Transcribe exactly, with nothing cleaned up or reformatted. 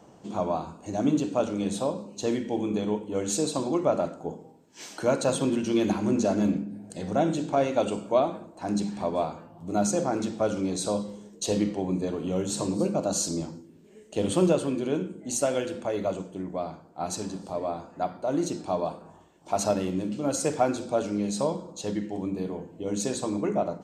지파와 베냐민 지파 중에서 제비 뽑은 대로 열세 성읍을 받았고 그앗 자손들 중에 남은 자는 에브라임 지파의 가족과 단 지파와 므낫세 반 지파 중에서 제비 뽑은 대로 열 성읍을 받았으며 게르손 자손들은 이사갈 지파의 가족들과 아셀 지파와 납달리 지파와 바산에 있는 므낫세 반 지파 중에서 제비 뽑은 대로 열세 성읍을 받았다.